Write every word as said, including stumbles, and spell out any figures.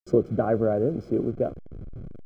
So let's dive right in and see what we've got.